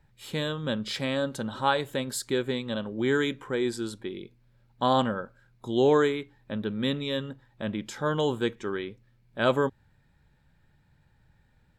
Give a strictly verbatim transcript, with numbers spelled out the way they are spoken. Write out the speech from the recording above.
Hymn and chant and high thanksgiving and unwearied praises be, honor, glory, and dominion, and eternal victory, ever.